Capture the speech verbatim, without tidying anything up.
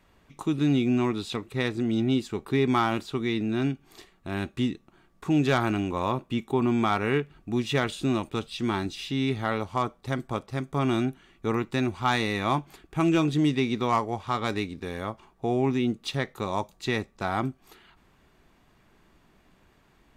couldn't ignore the sarcasm in his work. 그의 말 속에 있는 에, 비, 풍자하는 거, 비꼬는 말을 무시할 수는 없었지만 she had her temper. temper는 요럴 땐 화예요. 평정심이 되기도 하고 화가 되기도 해요. hold in check, 억제했다.